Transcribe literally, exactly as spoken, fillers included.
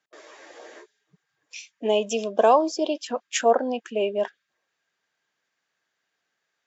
найди в браузере черный клевер